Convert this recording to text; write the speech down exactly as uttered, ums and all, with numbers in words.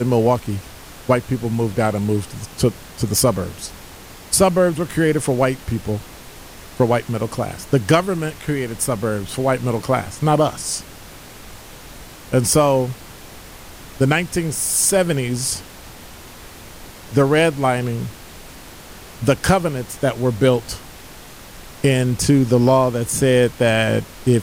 in Milwaukee, white people moved out and moved to the, to, to the suburbs. Suburbs were created for white people, for white middle class. The government created suburbs for white middle class, not us. And so the nineteen seventies, the redlining, the covenants that were built into the law that said that if